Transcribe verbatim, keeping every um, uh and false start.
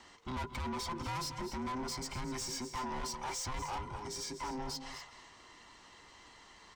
Lo que nosotros entendemos es que necesitamos hacer algo, necesitamos